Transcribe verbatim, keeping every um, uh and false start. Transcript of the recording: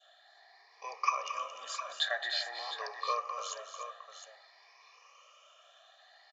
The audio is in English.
traditional local